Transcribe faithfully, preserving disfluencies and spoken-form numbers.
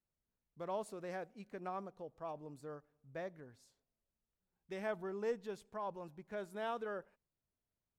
But also they have economical problems. They're beggars. They have religious problems because now they're